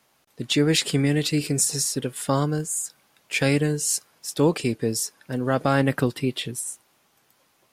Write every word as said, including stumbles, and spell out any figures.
The Jewish community consisted of farmers, traders, storekeepers, and rabbinical teachers.